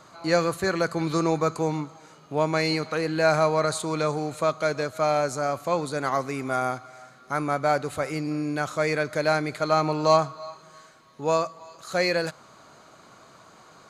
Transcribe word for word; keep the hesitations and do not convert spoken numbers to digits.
يغفر لكم ذنوبكم ومن يطع الله ورسوله فقد فاز فوزا عظيما. أما بعد فإن خير الكلام كلام الله وخير